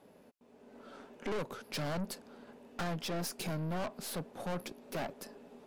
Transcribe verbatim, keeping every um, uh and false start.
Look, John, I just cannot support that.